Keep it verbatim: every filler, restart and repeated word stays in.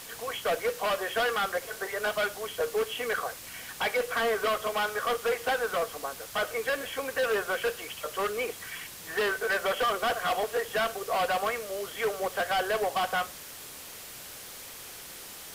گوش داد. یه پادشاه مملکت به یه نفر گوش داد، تو چی میخوای؟ اگه پنج هزار تومن میخواست وی صد هزار تومن داد. پس اینجا نشون میده رضا شاه دیکتاتور نیست. رضا شاه انقدر حواسش جمع بود، آدمای موذی و متکلم و قطعا